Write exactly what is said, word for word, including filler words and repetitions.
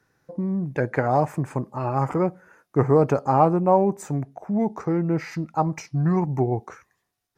der Grafen von Are gehörte Adenau zum kurkölnischen Amt Nürburg.